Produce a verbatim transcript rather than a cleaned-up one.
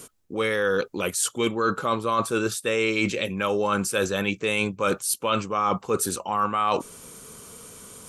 where like Squidward comes onto the stage and no one says anything, but SpongeBob puts his arm out